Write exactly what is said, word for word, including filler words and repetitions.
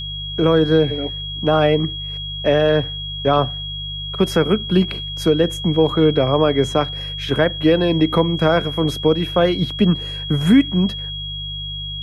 Leute, genau. Nein. Äh, ja, kurzer Rückblick zur letzten Woche. Da haben wir gesagt, schreibt gerne in die Kommentare von Spotify. Ich bin wütend